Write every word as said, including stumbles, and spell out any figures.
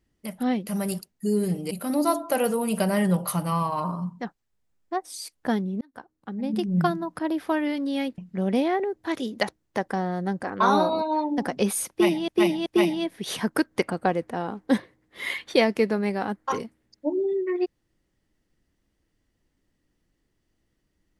ね、はい。たまに聞くんで、アメリカのだったらどうにかなるのかな。あ、確かになんかアうメリカん。のカリフォルニア、ロレアルパリだったかな、なんかあの、あなんか あ、はい、はい、はい。エスピーエフひゃく って書かれた日焼け止めがあっあ、て、そんなに